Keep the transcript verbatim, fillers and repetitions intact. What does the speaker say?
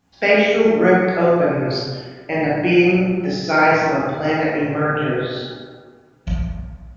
Spatial rift opens, and a being the size of a planet emerges.